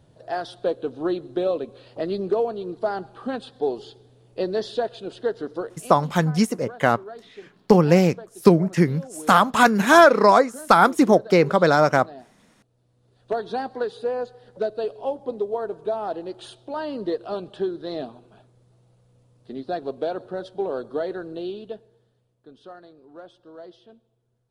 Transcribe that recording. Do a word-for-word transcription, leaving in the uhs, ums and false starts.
Aspect of rebuilding, and you can go and you can find principles in this section of scripture for สองพันยี่สิบเอ็ด ครับตัวเลขสูงถึง สามพันห้าร้อยสามสิบหก เกมเข้าไปแล้วครับ For example, it says that they opened the word of God and explained it unto them. Can you think of a better principle or a greater need concerning restoration?